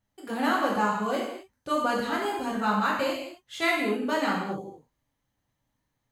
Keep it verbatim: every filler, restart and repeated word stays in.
ઘણા બધા હોય તો બધાને ભરવા માટે શેડ્યુલ બનાવો.